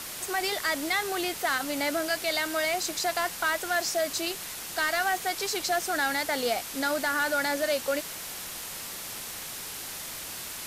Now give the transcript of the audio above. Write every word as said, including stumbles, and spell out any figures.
मधील अज्ञान मुलीचा विनयभंग केल्यामुळे शिक्षकात पाच वर्षाची कारावासाची शिक्षा सुनावण्यात आली आहे. नऊ दहा दोन हजार एकोणीस